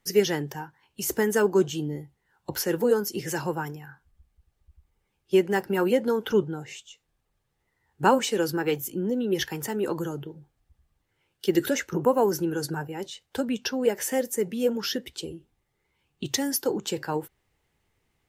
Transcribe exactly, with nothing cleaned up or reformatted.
zwierzęta i spędzał godziny, obserwując ich zachowania. Jednak miał jedną trudność. Bał się rozmawiać z innymi mieszkańcami ogrodu. Kiedy ktoś próbował z nim rozmawiać, Tobi czuł, jak serce bije mu szybciej i często uciekał.